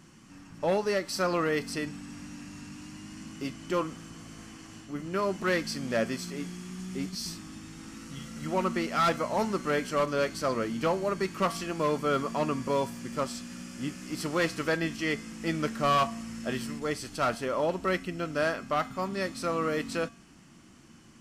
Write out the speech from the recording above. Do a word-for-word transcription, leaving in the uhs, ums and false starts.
all the accelerating is done with no brakes in there. This it, it's you, you want to be either on the brakes or on the accelerator. You don't want to be crossing them over on them both, because you, it's a waste of energy in the car and it's a waste of time. So all the braking done there, back on the accelerator,